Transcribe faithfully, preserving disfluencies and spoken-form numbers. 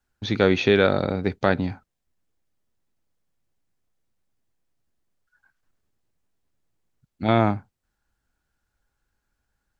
música villera de España. Ah,